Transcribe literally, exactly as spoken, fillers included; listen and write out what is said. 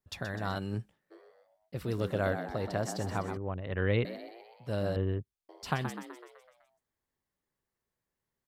turn on, if we look at our playtest and how we want to iterate, the times